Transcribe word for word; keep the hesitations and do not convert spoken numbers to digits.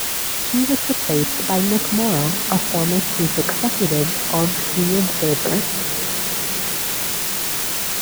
He was replaced by Nick Morrow, a former chief executive of the newspaper.